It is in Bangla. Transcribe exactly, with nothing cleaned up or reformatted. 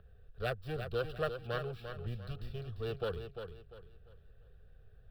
রাজ্যের দশ লাখ মানুষ বিদ্যুৎহীন হয়ে পড়ে।